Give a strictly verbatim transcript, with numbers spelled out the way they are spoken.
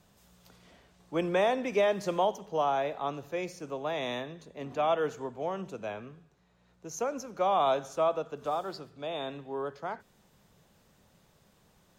When man began to multiply on the face of the land, and daughters were born to them, the sons of God saw that the daughters of man were attractive.